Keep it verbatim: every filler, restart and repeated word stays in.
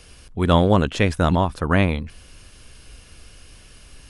We don't want to chase them off the range.